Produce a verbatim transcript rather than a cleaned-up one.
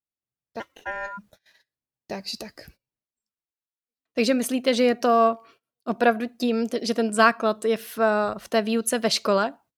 Tak, takže tak. Takže myslíte, že je to opravdu tím, že ten základ je v, v té výuce ve škole